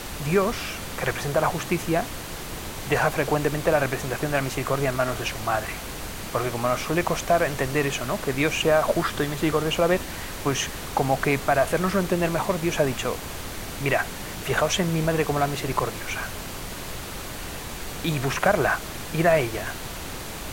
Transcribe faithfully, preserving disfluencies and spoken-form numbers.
Dios, que representa la justicia, deja frecuentemente la representación de la misericordia en manos de su madre. Porque como nos suele costar entender eso, ¿no? Que Dios sea justo y misericordioso a la vez, pues como que para hacernoslo entender mejor, Dios ha dicho, mira, fijaos en mi madre como la misericordiosa. Y buscarla, ir a ella.